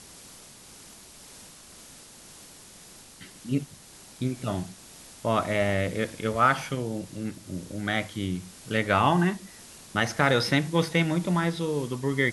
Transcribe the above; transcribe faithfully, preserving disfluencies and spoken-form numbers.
En- Então, ó, é, eu, eu acho um, um Mac legal, né? Mas, cara, eu sempre gostei muito mais do, do Burger